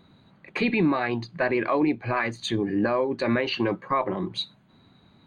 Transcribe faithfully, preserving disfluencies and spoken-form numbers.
Keep in mind that it only applies to low-dimensional problems.